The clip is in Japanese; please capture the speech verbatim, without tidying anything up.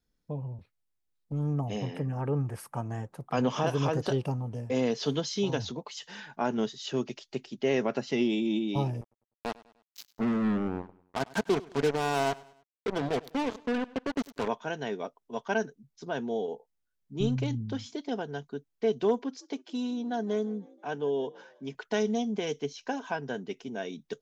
うん、そんなん本当にええあるんですかね。ちょっあの、とは、犯罪、初めて聞いたので。えーそのシーンがすはごくしあの、衝撃的で、い。は私、い。うーん、あ、多分これは、でももう、そう、そういうことでしかわからないわ、わからない、つまりもう、う人間とん。してではなくって、動物的な年、あの、肉体年齢でしか判断できないって